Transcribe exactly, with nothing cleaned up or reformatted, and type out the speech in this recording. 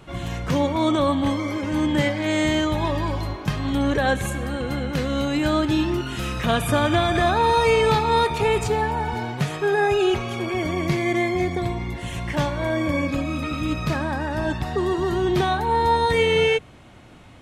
この胸を濡らすように傘がないわけじゃないけれど帰りたくない